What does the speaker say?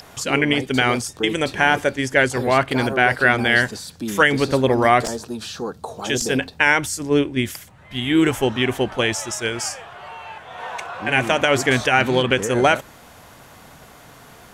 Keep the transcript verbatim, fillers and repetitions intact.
underneath the mounds. Even the path that these guys are walking in the background there, framed with the little rocks. Just an absolutely beautiful, beautiful place this is. And I thought that was going to dive a little bit to the left.